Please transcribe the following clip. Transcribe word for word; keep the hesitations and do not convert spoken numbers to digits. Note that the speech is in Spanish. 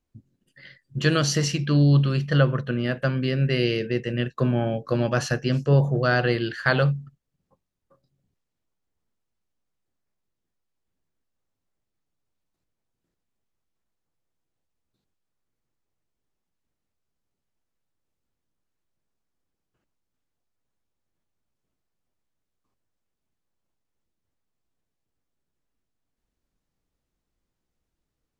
Yo no sé si tú tuviste la oportunidad también de, de tener como, como pasatiempo jugar el Halo.